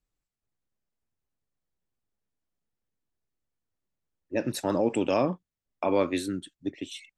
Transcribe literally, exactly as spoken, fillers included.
Wir hatten zwar ein Auto da, aber wir sind wirklich